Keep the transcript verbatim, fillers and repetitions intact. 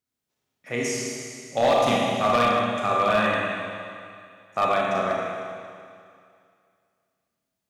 É isso? Ótimo, está bem, está bem. Está bem, está bem.